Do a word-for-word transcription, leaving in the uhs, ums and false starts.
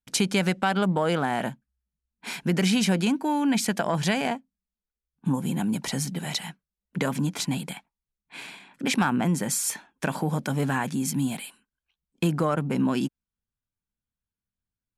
Určitě vypadl boiler. Vydržíš hodinku, než se to ohřeje? Mluví na mě přes dveře. Dovnitř nejde. Když má menzes, trochu ho to vyvádí z míry. Igor by mojí